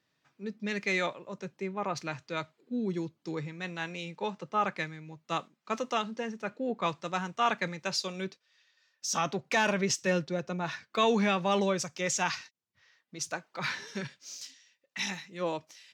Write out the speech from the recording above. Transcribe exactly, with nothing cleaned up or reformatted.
Nyt melkein jo otettiin varaslähtöä kuujuttuihin, mennään niihin kohta tarkemmin, mutta katsotaan nyt sitä kuukautta vähän tarkemmin. Tässä on nyt saatu kärvisteltyä tämä kauhea valoisa kesä, mistä... Joo.